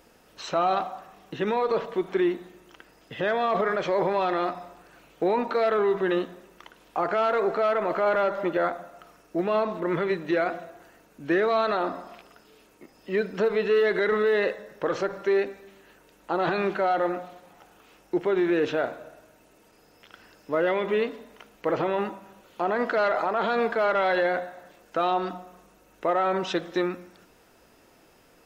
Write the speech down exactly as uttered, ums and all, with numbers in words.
सा हिमवतः पुत्री हेमाभरण शोभमान ओंकार रूपिणी अकार उकार मकारात्मिका उमा ब्रह्मविद्या देवानां युद्ध विजय गर्वे प्रसक्ते अनहंकारम् उपदिदेश। वयमपि प्रथमम् अनंकार अनहंकाराय तां परां शक्तिं